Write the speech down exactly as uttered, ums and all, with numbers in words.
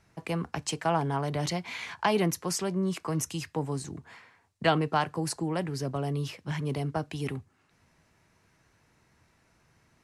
a čekala na ledaře a jeden z posledních koňských povozů. Dal mi pár kousků ledu zabalených v hnědém papíru.